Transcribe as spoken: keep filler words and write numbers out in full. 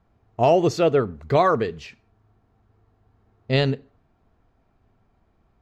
all this other garbage. And